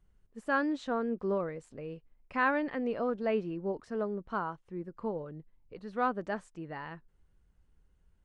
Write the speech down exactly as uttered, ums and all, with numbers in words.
The sun shone gloriously. Karen and the old lady walked along the path through the corn. It was rather dusty there.